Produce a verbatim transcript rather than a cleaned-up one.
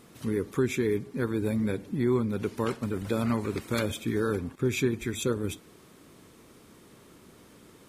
We appreciate everything that you and the department have done over the past year and appreciate your service.